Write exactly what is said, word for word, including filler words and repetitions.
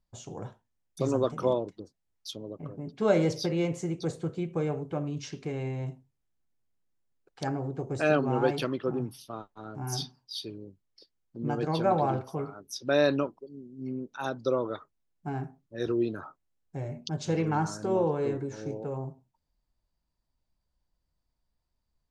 sola. Sono d'accordo, sono d'accordo. Tu hai esperienze di questo tipo? Hai avuto amici che, che hanno avuto questo guai? È un mio vecchio amico ah. d'infanzia, ah. sì. Ma droga o alcol? Beh, no, ah, droga, eh. eroina. Eh. Ma c'è rimasto o è riuscito?